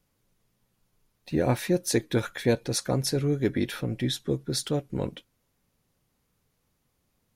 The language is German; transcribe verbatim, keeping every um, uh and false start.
Die A vierzig durchquert das ganze Ruhrgebiet von Duisburg bis Dortmund.